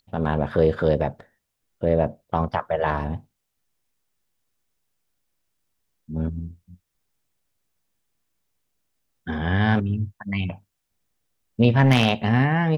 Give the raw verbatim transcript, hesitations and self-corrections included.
ประมาณแบบเคยเคยแบบเคยแบบลองจับเวลาไหมอืมอ่ามีแผนกมีแผนกอ่ามี